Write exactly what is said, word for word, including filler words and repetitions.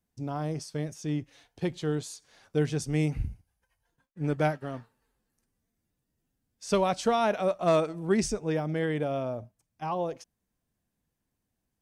nice, fancy pictures. There's just me in the background. So I tried, uh, uh, recently I married uh, Alex.